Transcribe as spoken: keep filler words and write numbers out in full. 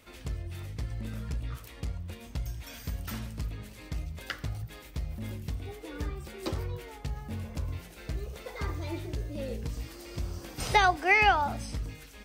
So girls,